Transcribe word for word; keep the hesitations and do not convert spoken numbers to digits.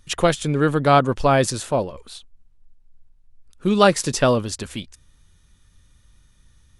which question the river god replies as follows. Who likes to tell of his defeat?